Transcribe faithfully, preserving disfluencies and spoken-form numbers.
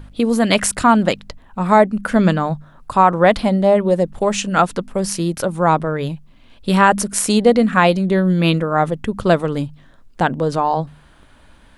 He was an ex-convict, a hardened criminal, caught red-handed with a portion of the proceeds of robbery. He had succeeded in hiding the remainder of it too cleverly. That was all.